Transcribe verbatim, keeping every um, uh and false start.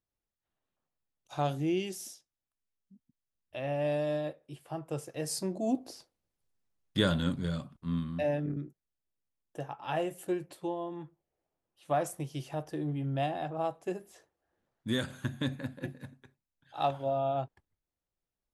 Paris, äh, ich fand das Essen gut. Ja, ne? Ja. Mhm. Ähm, Der Eiffelturm, ich weiß nicht, ich hatte irgendwie mehr erwartet, Ja. aber